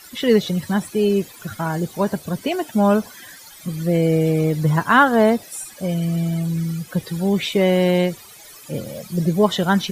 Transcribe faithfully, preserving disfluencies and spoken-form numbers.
שלי זה שנכנסתי ככה לקרוא את הפרטים אתמול, ובהארץ כתבו שבדיווח שרן